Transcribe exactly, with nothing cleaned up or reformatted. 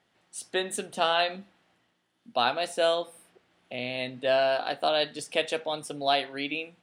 spend some time by myself, and uh, I thought I'd just catch up on some light reading.